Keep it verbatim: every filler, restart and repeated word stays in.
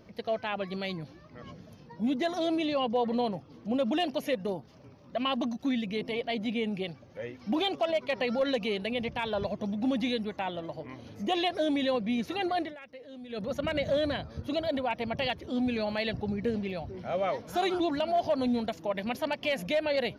ci kaw taabal ji may ñu ñu jël un million boobu noonu mu ne bu leen ko séddoo damaa bëgg kuy liggéey tey ay jigéen ngeen bu ngeen ko lekkee tey boo liggéey da ngeen di tàllal loxo te bëgguma jigéen ju tàllal loxo jël leen un million bii su ngeen ma indilaatee un million bi sama ne un an su ngeen indiwaatee ma tegaat ci un million may leen ko muy deux millions sëriñ boobu la ma waxoon na ñun daf koo def man sama kees gee ma yore